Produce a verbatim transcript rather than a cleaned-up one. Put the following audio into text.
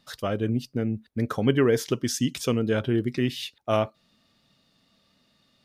war er nicht einen, einen Comedy-Wrestler besiegt, sondern der hat halt wirklich äh,